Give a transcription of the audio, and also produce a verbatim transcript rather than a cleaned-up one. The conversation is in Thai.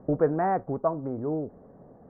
กูเป็นแม่กูต้องมีลูก